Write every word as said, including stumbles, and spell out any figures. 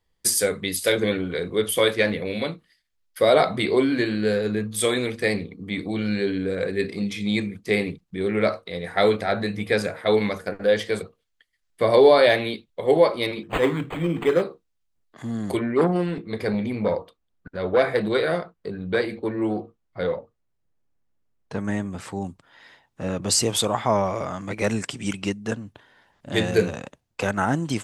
لسه بيستخدم ال- الويب سايت يعني عموما. فلا بيقول لل- للديزاينر تاني، بيقول لل- للانجينير تاني، بيقول له لا يعني حاول تعدل دي كذا، حاول ما تخليهاش كذا. فهو يعني هو يعني زي تيم كده، مم. كلهم مكملين بعض. لو واحد وقع الباقي كله هيقع. تمام، مفهوم. آه، بس هي بصراحة مجال كبير جدا. جدا. آه، كان عندي